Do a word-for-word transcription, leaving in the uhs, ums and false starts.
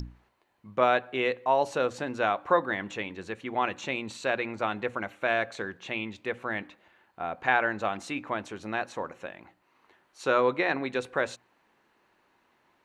but it also sends out program changes. If you want to change settings on different effects or change different uh, patterns on sequencers and that sort of thing. So again, we just press